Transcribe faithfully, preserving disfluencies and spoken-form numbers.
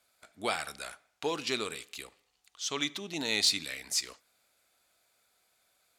Guarda, porge l'orecchio. Solitudine e silenzio.